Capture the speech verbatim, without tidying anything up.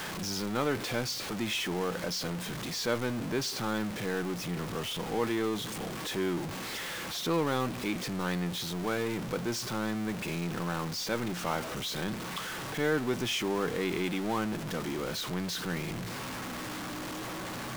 This is another test of the Shure S M fifty-seven, this time paired with Universal Audio's Volt two. Still around eight to nine inches away, but this time the gain around seventy-five percent, paired with the Shure A eighty-one W S windscreen.